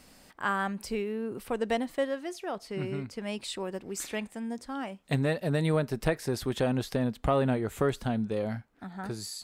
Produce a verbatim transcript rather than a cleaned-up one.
um, to for the benefit of Israel, to mm-hmm. to make sure that we strengthen the tie. And then and then you went to Texas, which I understand it's probably not your first time there, because